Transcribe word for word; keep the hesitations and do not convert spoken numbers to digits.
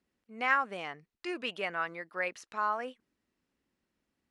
Now then, do begin on your grapes, Polly.